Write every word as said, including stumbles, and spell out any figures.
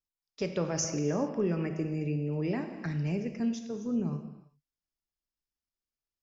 και το Βασιλόπουλο με την Ειρηνούλα ανέβηκαν στο βουνό.